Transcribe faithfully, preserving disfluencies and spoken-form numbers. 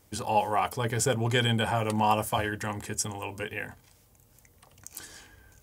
use alt rock. Like I said, we'll get into how to modify your drum kits in a little bit here.